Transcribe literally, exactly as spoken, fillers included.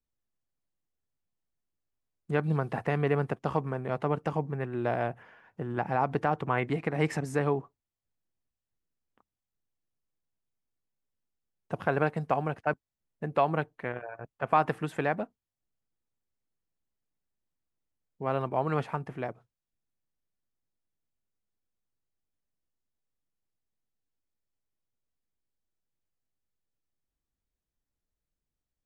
يا ابني ما انت هتعمل ايه؟ ما انت بتاخد من، يعتبر تاخد من ال... الالعاب بتاعته، ما هيبيع كده هيكسب ازاي هو؟ طب خلي بالك انت عمرك، طب انت عمرك آه، دفعت فلوس في لعبة؟ ولا انا بعمري ما شحنت في لعبة.